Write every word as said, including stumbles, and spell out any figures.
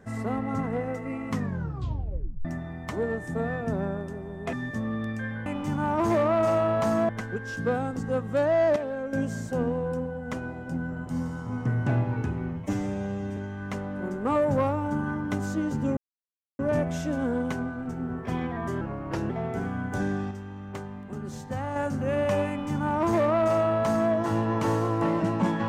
Some are heavy with a thirst, in a hole which burns the very soul. For no one sees direction when they're standing in a hole.